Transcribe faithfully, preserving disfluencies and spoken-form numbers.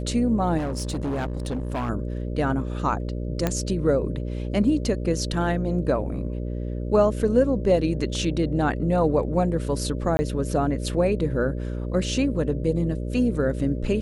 two miles to the Appleton farm down a hot, dusty road, and he took his time in going. Well, for little Betty, that she did not know what wonderful surprise was on its way to her, or she would have been in a fever of impatience